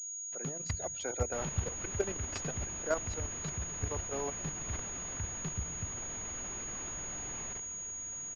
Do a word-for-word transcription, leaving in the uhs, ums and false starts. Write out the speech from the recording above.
Brněnská přehrada je oblíbeným místem rekreace místních obyvatel.